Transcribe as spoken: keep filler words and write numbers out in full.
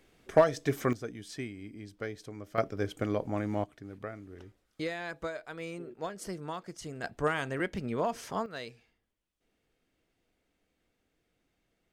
price difference that you see is based on the fact that they've spent a lot of money marketing the brand, really. Yeah, but I mean, once they're marketing that brand, they're ripping you off, aren't they?